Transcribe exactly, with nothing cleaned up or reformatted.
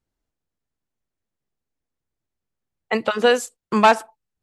Entonces vas